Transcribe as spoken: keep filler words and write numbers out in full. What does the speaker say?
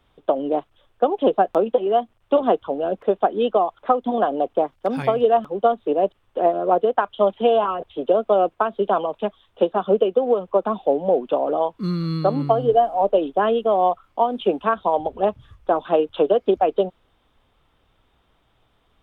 動嘅。咁其實佢哋咧都係同樣缺乏呢個溝通能力嘅，咁所以咧好多時咧誒或者搭錯車啊，遲咗個巴士站落車，其實佢哋都會覺得好無助咯。嗯，咁所以咧我哋而家呢個安全卡項目咧就係除咗自閉症。